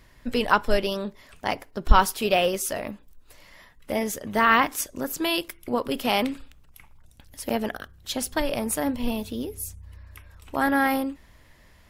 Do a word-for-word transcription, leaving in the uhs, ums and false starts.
I've been uploading like the past two days, so there's that. Let's make what we can. So we have a chest plate and some panties. One iron.